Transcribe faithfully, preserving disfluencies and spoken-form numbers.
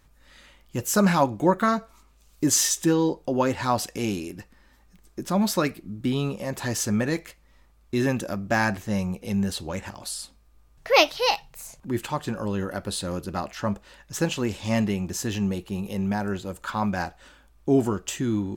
Yet somehow Gorka is still a White House aide. It's almost like being anti-Semitic isn't a bad thing in this White House. Quick hits! We've talked in earlier episodes about Trump essentially handing decision-making in matters of combat over to